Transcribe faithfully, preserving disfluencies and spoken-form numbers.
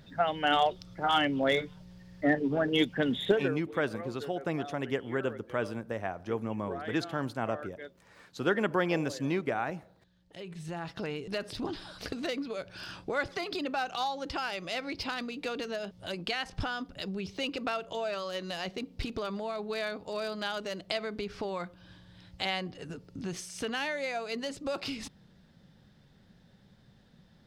come out timely. And when you consider... A new president, because this whole thing, they're trying to get rid of the president they have, Jovenel Moïse, but his term's not up yet. So they're going to bring in this new guy. Exactly. That's one of the things we're, we're thinking about all the time. Every time we go to the uh, gas pump, we think about oil, and I think people are more aware of oil now than ever before. And the, the scenario in this book is